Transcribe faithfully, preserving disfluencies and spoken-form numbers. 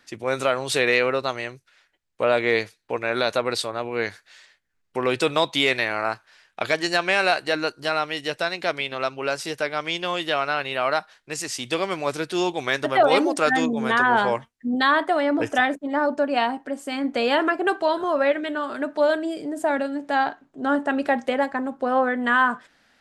si puede entrar un cerebro también para que ponerle a esta persona, porque por lo visto no tiene, ¿verdad? Acá ya llamé a la, ya, la- ya, la- ya están en camino, la ambulancia está en camino y ya van a venir. Ahora necesito que me muestres tu documento. No ¿Me te voy a puedes mostrar tu mostrar documento, por nada, favor? nada te voy a Ahí está. mostrar sin las autoridades presentes. Y además que no puedo moverme, no, no puedo ni, ni saber dónde está, dónde está mi cartera, acá no puedo ver nada.